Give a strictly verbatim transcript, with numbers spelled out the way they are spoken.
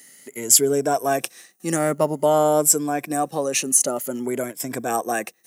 is really that, like, you know, bubble baths and, like, nail polish and stuff, and we don't think about, like,